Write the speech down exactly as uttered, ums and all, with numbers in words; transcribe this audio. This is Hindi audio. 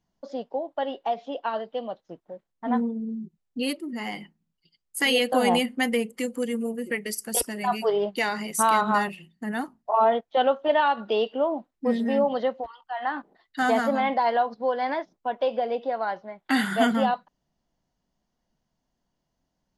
सीखो, पर ऐसी आदतें मत सीखो, है ना। हम्म, ये तो है। सही ये है, तो कोई है। नहीं, मैं देखती हूँ पूरी मूवी, फिर डिस्कस देखना करेंगे पूरी। क्या है इसके हाँ हाँ। अंदर, है ना। और चलो फिर आप देख लो, कुछ हम्म भी हो हम्म। मुझे फोन करना। हाँ हाँ जैसे हाँ। मैंने डायलॉग्स बोले हैं ना, फटे गले की आवाज में, हाँ वैसे हाँ। आप